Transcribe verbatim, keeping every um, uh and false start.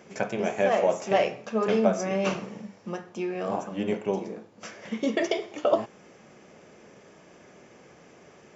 besides like clothing brand materials or material Uniqlo